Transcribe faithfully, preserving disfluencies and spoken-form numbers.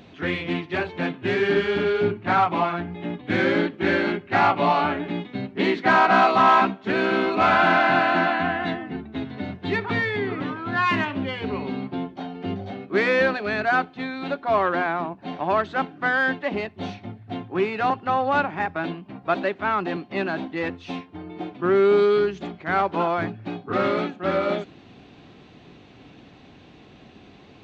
Three, he's just a dude cowboy, dude, dude cowboy. He's got a lot to learn. Yippee! Right on, Gable. Well, he went out to the corral, a horse up burnt a hitch. We don't know what happened, but they found him in a ditch. Bruised cowboy, bruised, bruised.